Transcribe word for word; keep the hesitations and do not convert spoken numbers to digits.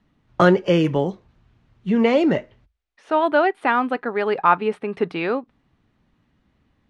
unable, you name it. So although it sounds like a really obvious thing to do,